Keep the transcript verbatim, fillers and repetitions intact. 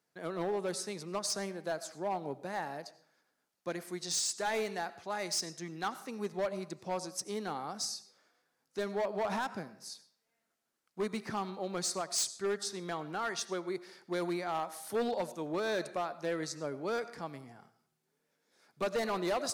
And all of those things, I'm not saying that that's wrong or bad, but if we just stay in that place and do nothing with what he deposits in us, then what, what happens? We become almost like spiritually malnourished, where we, where we are full of the word, but there is no work coming out. But then on the other